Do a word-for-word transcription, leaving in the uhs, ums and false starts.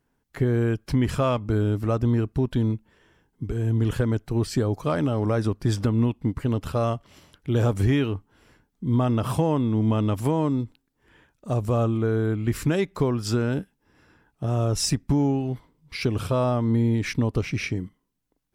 כתמיכה בוולדימיר פוטין במלחמת רוסיה-אוקראינה. אולי זאת הזדמנות מבחינתך להבהיר מה נכון ומה נבון, אבל לפני כל זה, הסיפור שלך משנות ה-שישים.